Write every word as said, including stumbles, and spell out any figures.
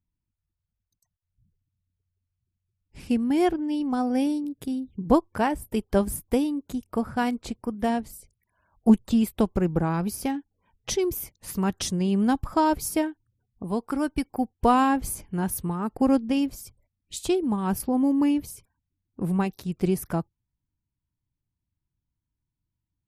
Химерний, маленький, бокастий, товстенький коханчик удавсь, у тісто прибрався, чимсь смачним напхався, в окропі купавсь, на смак уродивсь, ще й маслом умивсь, в макітрі скакав.